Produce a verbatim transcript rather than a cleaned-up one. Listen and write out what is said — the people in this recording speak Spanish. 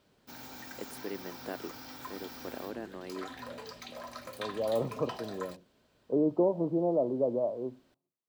experimentarlo, pero por ahora no hay. Pues ya dar oportunidad. Oye, ¿cómo funciona la liga ya? ¿Es